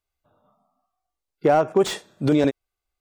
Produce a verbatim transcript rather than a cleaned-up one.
क्या कुछ दुनिया ने